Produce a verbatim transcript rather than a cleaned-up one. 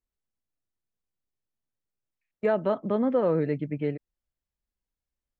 Ya ba- bana da öyle gibi geliyor.